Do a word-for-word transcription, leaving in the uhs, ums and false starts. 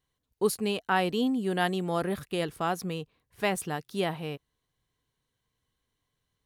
اس نے آئرین یونانی مورخ کے الفاظ میں فیصلہ کیا ہے ۔